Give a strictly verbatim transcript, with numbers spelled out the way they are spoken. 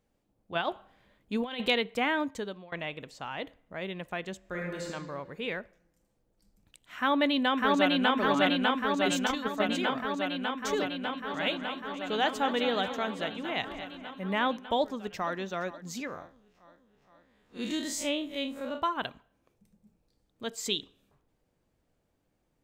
Well, you want to get it down to the more negative side, right? And if I just bring this number over here, how many numbers how many numbers how many numbers how many numbers how many numbers how many numbers right? So that's how many electrons that you add. And now both of the charges are zero. We do the same thing for the bottom. Let's see.